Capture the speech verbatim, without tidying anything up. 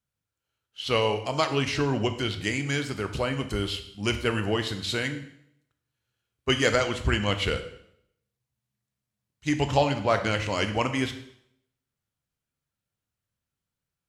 So I'm not really sure what this game is that they're playing with this lift every voice and sing. But yeah, that was pretty much it. People calling me the Black National. I want to be as